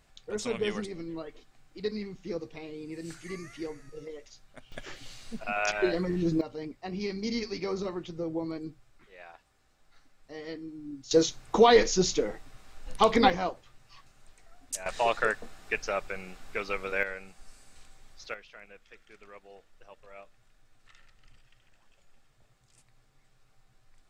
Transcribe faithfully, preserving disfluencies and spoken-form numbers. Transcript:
Ursa doesn't were... even like. He didn't even feel the pain. He didn't. He didn't feel the hit. Uh, the damage is nothing, and he immediately goes over to the woman. Yeah. And says, "Quiet, sister. How can I help?" Yeah, Falkirk gets up and goes over there and starts trying to pick through the rubble to help her out.